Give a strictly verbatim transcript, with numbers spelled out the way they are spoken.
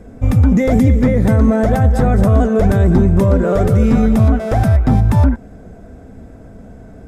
देही पे हमारा चढ़ल नहीं बरदी।